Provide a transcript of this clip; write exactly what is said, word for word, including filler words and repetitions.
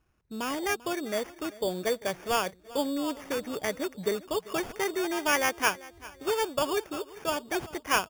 Malapur mess के पोंगल का स्वाद उम्मीद से भी अधिक दिल को खुश कर देने वाला था। यह बहुत ही स्वादिष्ट था।